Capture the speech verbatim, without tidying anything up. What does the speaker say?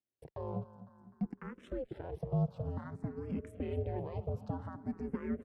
Actually possible to massively expand your life and still have the desired